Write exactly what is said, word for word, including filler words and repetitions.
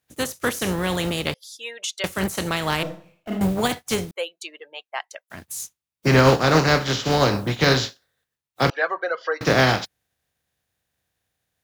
this person really made a huge difference in my life. And what did they do to make that difference? You know, I don't have just one because I've never been afraid to ask.